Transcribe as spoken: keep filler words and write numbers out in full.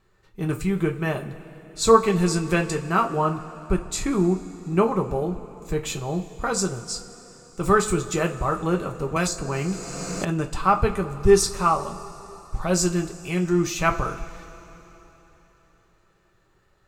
In A Few Good Men, Sorkin has invented not one, but two notable fictional presidents. The first was Jed Bartlet of The West Wing, and the topic of this column, President Andrew Shepard.